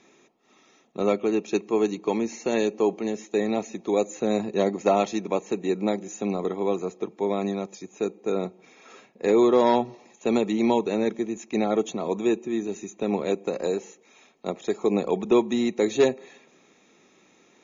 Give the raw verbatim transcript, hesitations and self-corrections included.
Na základě předpovědí komise je to úplně stejná situace, jak v září dvacet jedna, kdy jsem navrhoval zastropování na třicet euro. Chceme vyjmout energeticky náročná odvětví ze systému E T S na přechodné období, takže